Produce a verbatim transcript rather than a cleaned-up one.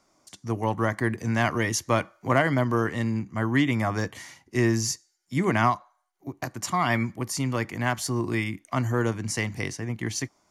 the world record in that race. But what I remember in my reading of it is you went out at the time what seemed like an absolutely unheard of insane pace. I think you're six